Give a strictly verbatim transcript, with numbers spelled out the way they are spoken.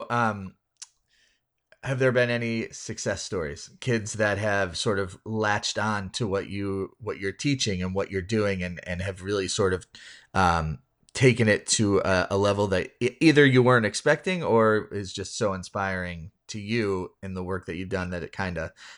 um, have there been any success stories? Kids that have sort of latched on to what you what you're teaching and what you're doing, and and have really sort of um, taken it to a, a level that either you weren't expecting or is just so inspiring to you in the work that you've done that it kind of